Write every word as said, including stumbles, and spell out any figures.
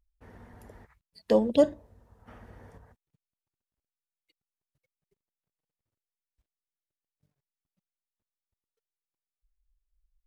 Tôi không thích.